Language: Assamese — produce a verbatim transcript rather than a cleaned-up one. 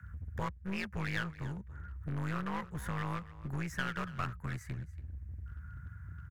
পত্নীৰ পৰিয়ালটো নয়নৰ ওচৰৰ গুইচাৰ্ডত বাস কৰিছিল।